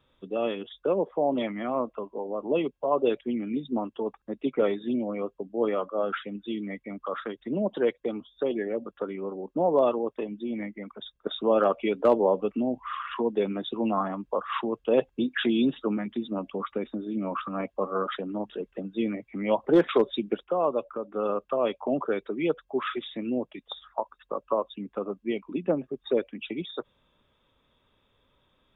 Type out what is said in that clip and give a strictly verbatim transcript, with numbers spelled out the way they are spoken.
Daļai uz telefoniem, jā, tā ko var lejupādēt viņu un izmantot ne tikai ziņojot pa bojā gājušiem dzīvniekiem, kā šeit ir notriektiem uz ceļa, jā, bet arī varbūt novērotiem dzīvniekiem, kas, kas vairāk iet dabā, bet, nu, šodien mēs runājam par šo te, šī instrumentu izmantošanai ziņošanai par šiem notriektiem dzīvniekiem, jo priekšrocība ir tāda, ka tā ir konkrēta vieta, kur šis ir noticis fakts, kā tāds viņu tātad viegli identificēt, viņš ir izsakts.